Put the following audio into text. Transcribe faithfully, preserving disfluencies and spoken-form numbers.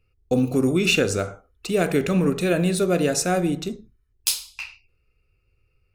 omukuru w'ishaza tiyatweta omu ruteera n'izooba lya sabiiti?